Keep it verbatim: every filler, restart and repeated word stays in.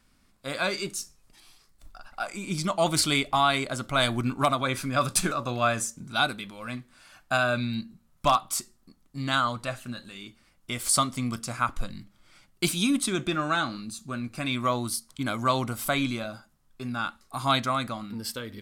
It's uh, he's not obviously. I as a player wouldn't run away from the other two, otherwise that'd be boring. Um, but now, definitely, if something were to happen, if you two had been around when Kenny rolls, you know, rolled a failure in that Hydreigon in the stadium,